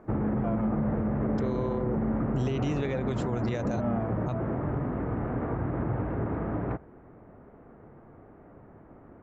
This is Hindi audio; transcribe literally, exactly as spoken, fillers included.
तो लेडीज़ वगैरह को छोड़ दिया था। अब